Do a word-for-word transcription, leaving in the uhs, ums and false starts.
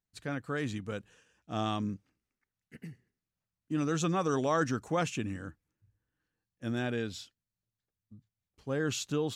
It's kind of crazy, but, um, you know, there's another larger question here, and that is players still